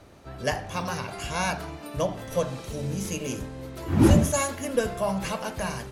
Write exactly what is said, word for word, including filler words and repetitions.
และพระมหาธาตุนพพลภูมิสิริซึ่งสร้างขึ้นโดยกองทัพอากาศ